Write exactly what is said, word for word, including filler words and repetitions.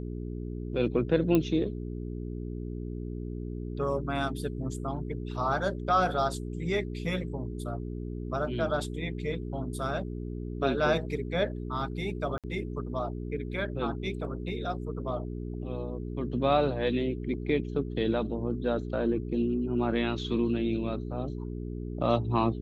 बिल्कुल, फिर पूछिए। तो मैं आपसे पूछता हूँ कि भारत का राष्ट्रीय खेल कौन सा है? भारत का हम्म। राष्ट्रीय खेल कौन सा है? पहला है बिल्कुल। Cricket, hockey, kabaddi, football. Cricket, बिल्कुल। हॉकी, कबड्डी या फुटबॉल? अ, फुटबॉल है नहीं, क्रिकेट तो खेला बहुत जाता है लेकिन हमारे यहाँ शुरू नहीं हुआ था। अ, हाँ,